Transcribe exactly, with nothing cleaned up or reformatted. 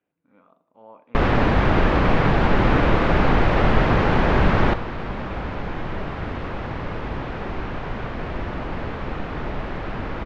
or